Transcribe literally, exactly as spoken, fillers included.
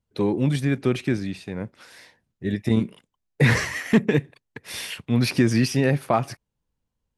Um dos diretores que existem, né? Ele tem. Um dos que existem é fato